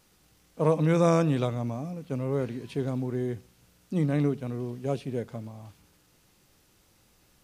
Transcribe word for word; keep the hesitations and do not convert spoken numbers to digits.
အဲ့တော့အမျိုးသားညီလာခံမှာကျွန်တော်တို့ရဲ့ဒီအခြေခံမူတွေညှိနှိုင်းလို့ကျွန်တော်တို့ရရှိတဲ့အခါမှာ